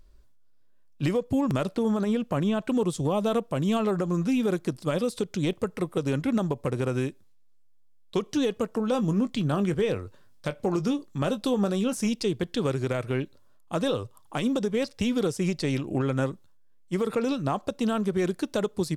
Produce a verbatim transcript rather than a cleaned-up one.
Liverpool மருத்துவமனையில் பணியாற்றும் ஒரு சுகாதார பணியாளரிடமிருந்து இவருக்கு வைரஸ் தொற்று ஏற்பட்டிருக்கிறது என்று நம்பப்படுகிறது. தொற்று ஏற்பட்டுள்ள முன்னூற்றி நான்கு பேர் தற்பொழுது மருத்துவமனையில் சிகிச்சை பெற்று வருகிறார்கள். அதில் ஐம்பது பேர் தீவிர சிகிச்சையில் உள்ளனர். இவர்களில் நாற்பத்தி நான்கு பேருக்கு தடுப்பூசி